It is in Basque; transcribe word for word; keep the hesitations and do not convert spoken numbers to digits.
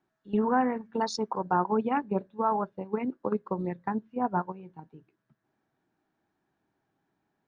Hirugarren klaseko bagoia gertuago zegoen ohiko merkantzia bagoietatik.